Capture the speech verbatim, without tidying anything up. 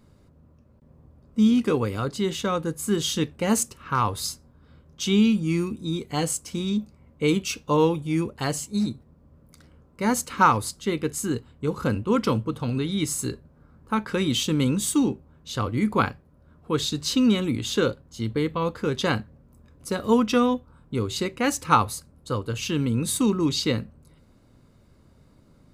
第一个我要介绍的字是 guest house， G U E S T H O U S E。Guest house 这个字有很多种不同的意思，它可以是民宿、小旅馆，或是青年旅社及背包客栈。在欧洲，有些 guest house 走的是民宿路线，